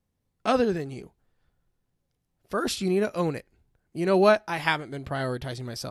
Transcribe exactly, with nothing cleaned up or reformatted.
other than you. First, you need to own it. You know what? I haven't been prioritizing myself.